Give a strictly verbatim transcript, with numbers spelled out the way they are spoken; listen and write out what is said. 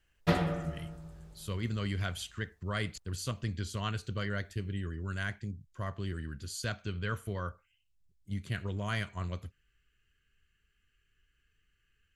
to me. So even though you have strict rights, there was something dishonest about your activity, or you weren't acting properly, or you were deceptive. Therefore, you can't rely on what the